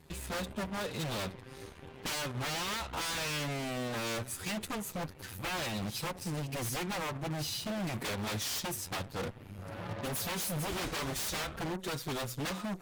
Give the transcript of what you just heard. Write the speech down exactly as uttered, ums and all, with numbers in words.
vielleicht nochmal erinnert. Da war ein Friedhof mit Quallen. Ich habe sie nicht gesehen, aber bin ich hingegangen, weil ich Schiss hatte. Inzwischen sind wir, glaube ich, stark genug, dass wir das machen